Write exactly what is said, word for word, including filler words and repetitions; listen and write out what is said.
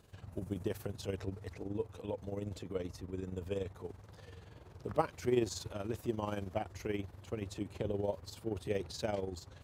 will be different, so it'll, it'll look a lot more integrated within the vehicle. The battery is a lithium ion battery, twenty-two kilowatts, forty-eight cells.